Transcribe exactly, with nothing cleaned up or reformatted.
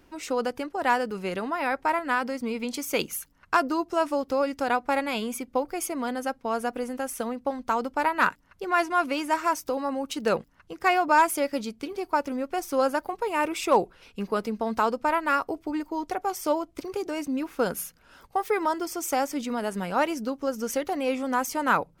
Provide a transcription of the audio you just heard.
o show da temporada do Verão Maior Paraná dois mil e vinte e seis. A dupla voltou ao litoral paranaense poucas semanas após a apresentação em Pontal do Paraná e mais uma vez arrastou uma multidão. Em Caiobá, cerca de trinta e quatro mil pessoas acompanharam o show, enquanto em Pontal do Paraná o público ultrapassou trinta e dois mil fãs, confirmando o sucesso de uma das maiores duplas do sertanejo nacional.